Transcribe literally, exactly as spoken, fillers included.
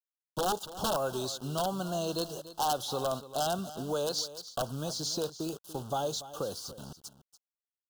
Both parties nominated Absalom M. West of Mississippi for vice president.